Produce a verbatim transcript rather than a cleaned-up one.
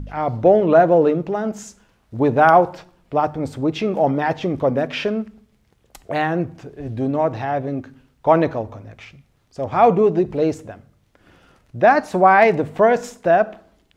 uh, bone-level implants without platinum switching or matching connection and do not having conical connection. So how do they place them? That's why the first step